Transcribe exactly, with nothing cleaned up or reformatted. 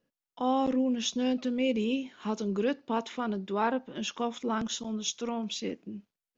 Ofrûne sneontemiddei hat in grut part fan it doarp in skoft lang sûnder stroom sitten.